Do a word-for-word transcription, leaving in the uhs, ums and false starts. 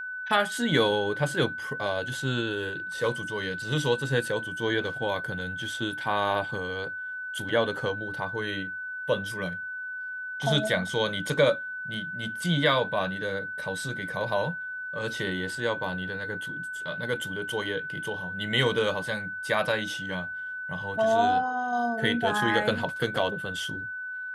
它是有它是有 pro- 呃，就是小组作业，只是说这些小组作业的话，可能就是它和主要的科目它会分出来。就是讲哦说你这个你你既要把你的考试给考好，而且也是要把你的那个组呃那个组的作业给做好，你没有的好像加在一起啊，然后就是哦，可以明得出一个更白。好更高的分数。